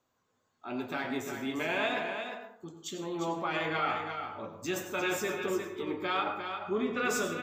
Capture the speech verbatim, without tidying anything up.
अन्यथा की स्थिति में कुछ नहीं हो पाएगा। और जिस तरह से तुम इनका पूरी तरह से